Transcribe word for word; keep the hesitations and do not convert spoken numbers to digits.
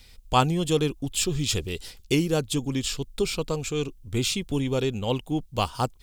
পানীয় জলের উৎস হিসেবে এই রাজ্যগুলির সত্তর শতাংশের বেশি পরিবারের নলকূপ বা হাত